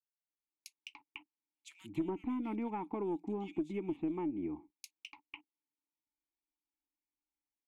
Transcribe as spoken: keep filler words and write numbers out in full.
Jumatano nĩ ũgakorwo kuo tũthiĩ mũcemanio.